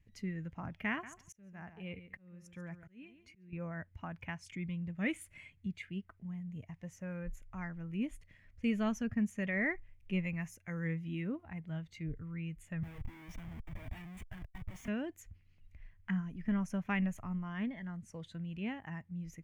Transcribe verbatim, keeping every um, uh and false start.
to the podcast so that it goes directly to your podcast streaming device each week when the episodes are released. Please also consider giving us a review. I'd love to read some reviews on the ends of episodes. Uh, you can also find us online and on social media at Music